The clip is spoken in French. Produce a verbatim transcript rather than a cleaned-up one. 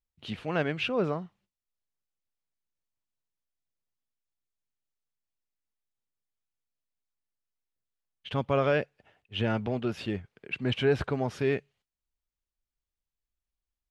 qui font la même chose, hein. Je t'en parlerai, j'ai un bon dossier. Je- Mais je te laisse commencer.